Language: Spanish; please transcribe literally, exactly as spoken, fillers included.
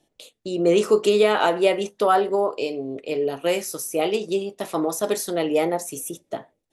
y me dijo que ella había visto algo en, en las redes sociales y es esta famosa personalidad narcisista.